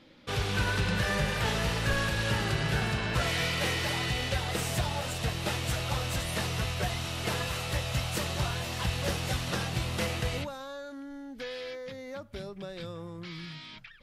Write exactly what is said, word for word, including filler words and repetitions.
One day I'll build my own